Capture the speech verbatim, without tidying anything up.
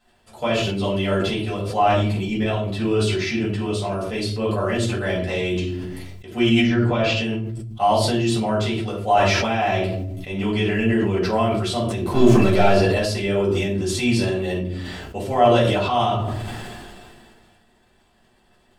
questions on the articulate fly, you can email them to us or shoot them to us on our Facebook or Instagram page. If we use your question, I'll send you some articulate fly swag, and you'll get it into a drawing for something cool from the guys at S A O at the end of the season. And before I let you hop,